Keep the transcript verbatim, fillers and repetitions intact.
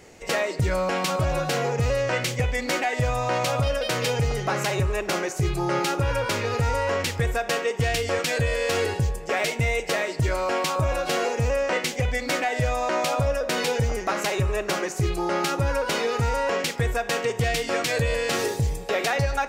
Yo, yo pimina yo, pasa yo no me simu, y pensa bede jay yo mere, jay ne jay yo, yo pimina yo, pasa yo no me simu, y pensa bede jay yo mere, llega yo